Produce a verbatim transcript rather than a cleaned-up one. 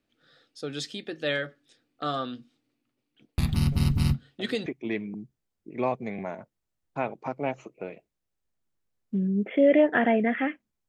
So just keep it there. Um, you can ติดริมอีกรอบหนึ่งมาภาคภาคแรกสุดเลยอืมชื่อเรื่องอะไรนะคะ